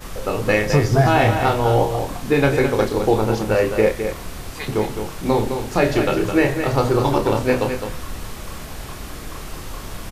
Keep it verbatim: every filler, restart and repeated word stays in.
ったので、そうですね、はい、あの連絡先とかちょっと交換させていただいて、選挙の最中からですね、賛成と頑張ってますねと。